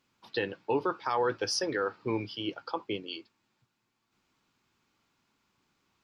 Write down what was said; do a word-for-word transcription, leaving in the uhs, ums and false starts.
often overpowered the singer whom he accompanied.